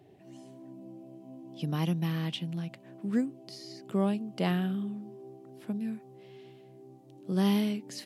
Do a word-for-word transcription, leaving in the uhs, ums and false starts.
You might imagine like roots growing down from your legs,